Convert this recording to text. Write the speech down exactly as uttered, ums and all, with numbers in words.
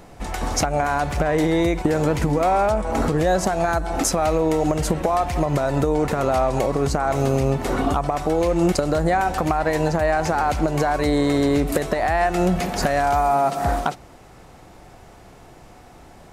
sangat baik. Yang kedua, gurunya sangat selalu mensupport, membantu dalam urusan apapun. Contohnya kemarin saya saat mencari P T N, saya